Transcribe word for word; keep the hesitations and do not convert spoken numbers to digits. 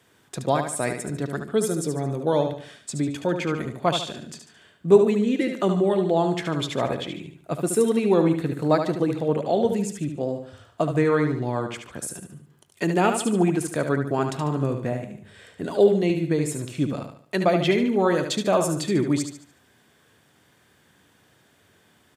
to black sites in different prisons around the world to be tortured and questioned. But we needed a more long-term strategy, a facility where we could collectively hold all of these people, a very large prison. And that's when we discovered Guantanamo Bay, an old Navy base in Cuba. And by January of two thousand two, we...